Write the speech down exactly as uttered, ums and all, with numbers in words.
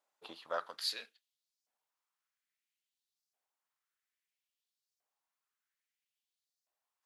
o que, que vai acontecer?